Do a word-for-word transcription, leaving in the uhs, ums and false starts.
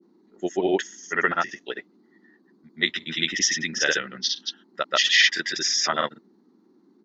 forward dramatically, making hissing sounds that shattered the silence.